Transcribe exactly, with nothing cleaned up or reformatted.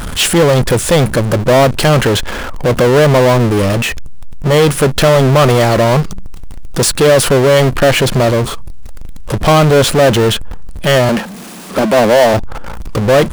feeling to think of the broad counters with a rim along the edge, made for telling money out on, the scales for weighing precious metals, the ponderous ledgers, and, above all, the bright